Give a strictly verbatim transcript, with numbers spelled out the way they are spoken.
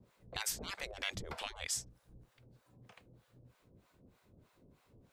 and snapping it into place.